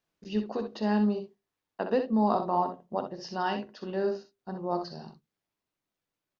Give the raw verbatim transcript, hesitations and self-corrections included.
if you could tell me a bit more about what it's like to live and work there.